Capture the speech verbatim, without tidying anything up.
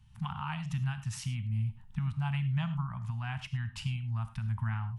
My eyes did not deceive me. There was not a member of the Latchmere team left on the ground.